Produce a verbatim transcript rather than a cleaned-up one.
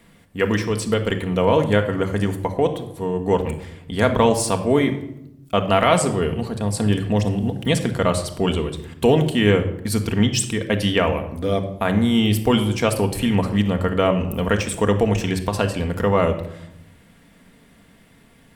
Я бы еще от себя порекомендовал, я когда ходил в поход в горный, я брал с собой одноразовые, ну хотя на самом деле их можно несколько раз использовать, тонкие изотермические одеяла. Да. Они используются часто, вот в фильмах видно, когда врачи скорой помощи или спасатели накрывают